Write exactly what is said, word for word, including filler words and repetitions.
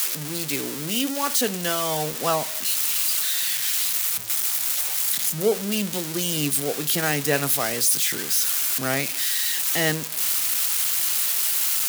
we do. We want to know, well, what we believe, what we can identify as the truth, right? And